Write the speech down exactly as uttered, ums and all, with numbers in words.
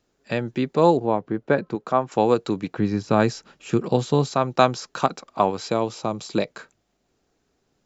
And people who are prepared to come forward to be criticised should also sometimes cut ourselves some slack